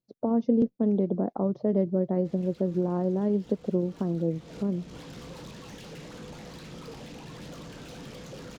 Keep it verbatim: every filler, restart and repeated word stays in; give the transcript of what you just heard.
It's partially funded by outside advertising, which is realized through finder's fee.